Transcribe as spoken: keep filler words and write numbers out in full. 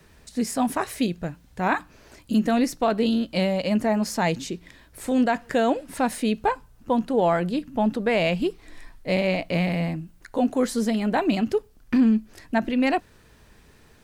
instituição Fafipa, tá? Então, eles podem é, entrar no site fundacão fafipa ponto org ponto b r, é, é, concursos em andamento. Na primeira